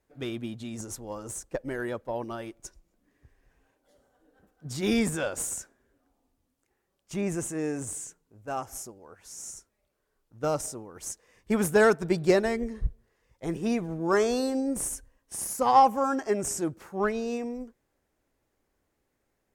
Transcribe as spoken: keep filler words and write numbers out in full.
baby Jesus was. Kept Mary up all night. Jesus. Jesus is the source. The source. He was there at the beginning, and he reigns sovereign and supreme